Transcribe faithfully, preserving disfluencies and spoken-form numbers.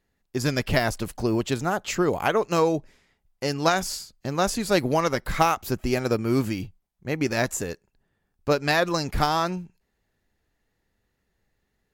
is in the cast of Clue, which is not true. I don't know, unless unless he's like one of the cops at the end of the movie. Maybe that's it. But Madeline Kahn,